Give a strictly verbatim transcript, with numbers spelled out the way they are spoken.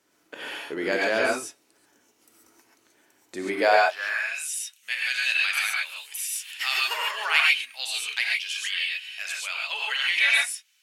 Do we got jazz? Do we got jazz? Um, or I can also I can just read it as well. Oh, are you jazz?